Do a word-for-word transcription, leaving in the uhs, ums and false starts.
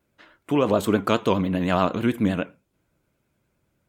Tulevaisuuden katoaminen ja rytmien